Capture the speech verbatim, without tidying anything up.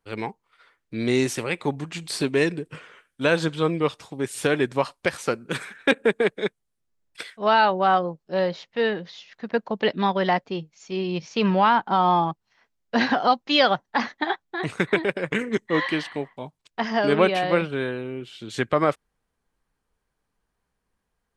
vraiment. Mais c'est vrai qu'au bout d'une semaine, là, j'ai besoin de me retrouver seul et de voir personne. Waouh, waouh. Euh, je peux, je peux complètement relater. C'est, c'est moi en, en pire. Ok, je comprends. Ah Mais moi, oui, tu vois, euh, j'ai j'ai pas ma